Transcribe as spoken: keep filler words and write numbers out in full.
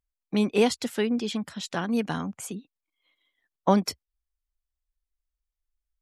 mein erster Freund war ein Kastanienbaum. Und